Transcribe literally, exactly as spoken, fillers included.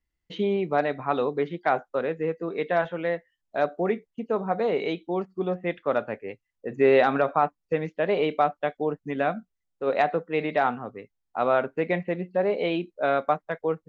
বেশি মানে ভালো, বেশি কাজ করে, যেহেতু এটা আসলে পরীক্ষিত ভাবে এই কোর্স গুলো সেট করা থাকে, যে আমরা ফার্স্ট সেমিস্টারে এই পাঁচটা কোর্স নিলাম, তো এত ক্রেডিট আর্ন হবে। আবার সেকেন্ড সেমিস্টারে এই আহ, পাঁচটা কোর্স